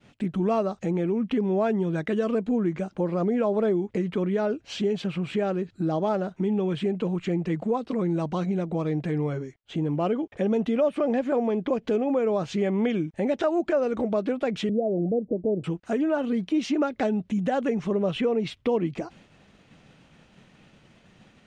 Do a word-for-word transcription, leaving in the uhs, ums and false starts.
titulada en el último año de aquella república por Ramiro Abreu, editorial Ciencias Sociales, La Habana, mil novecientos ochenta y cuatro, en la página cuarenta y nueve. Sin embargo, el mentiroso en jefe aumentó este número a cien mil. En esta búsqueda del compatriota exiliado Humberto Corso hay una riquísima cantidad de información histórica.